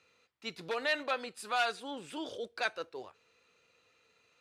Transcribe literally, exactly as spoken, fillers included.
תתבונן במצווה הזו, זו חוקת התורה.